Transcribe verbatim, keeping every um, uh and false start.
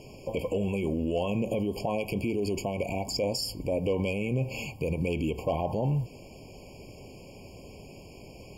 If only one of your client computers are trying to access that domain, then it may be a problem.